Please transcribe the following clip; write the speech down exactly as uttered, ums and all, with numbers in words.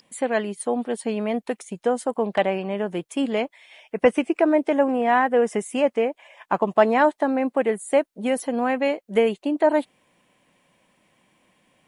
se realizó un procedimiento exitoso con Carabineros de Chile, específicamente la unidad de O S siete, acompañados también por el C E P y O S nueve de distintas regiones.